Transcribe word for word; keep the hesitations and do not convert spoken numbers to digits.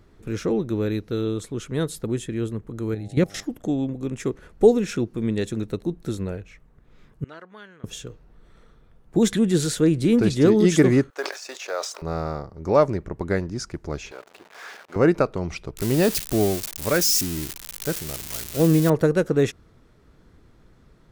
Пришел и говорит: слушай, мне надо с тобой серьезно поговорить. Я в шутку ему говорю: что, пол решил поменять? Он говорит: откуда ты знаешь? Нормально все. Пусть люди за свои деньги То есть делают... Игорь что... Виттель сейчас на главной пропагандистской площадке говорит о том, что поменять пол в России — это нормально. Он менял тогда, когда еще...